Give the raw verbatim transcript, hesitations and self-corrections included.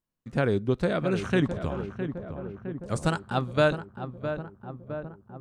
تره دوتای اولش خیلی کوتاه. داستان اول